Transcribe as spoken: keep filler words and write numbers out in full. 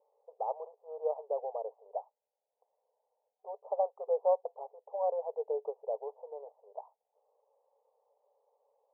마무리 지으려 한다고 말했습니다. 또 차관급에서 다시 통화를 하게 될 것이라고 설명했습니다.